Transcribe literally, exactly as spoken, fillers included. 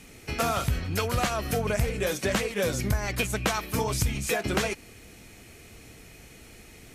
Uh, no love for the haters, the haters, mad cause I got floor seats at the lake.